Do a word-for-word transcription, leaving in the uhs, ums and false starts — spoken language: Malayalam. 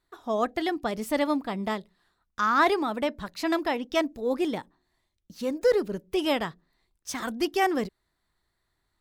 ഹോട്ടലും പരിസരവും കണ്ടാൽ ആരും അവിടെ ഭക്ഷണം കഴിക്കാൻ പോകില്ല. എന്തൊരു വൃത്തികേടാ, ഛർദ്ദിക്കാൻ വരും.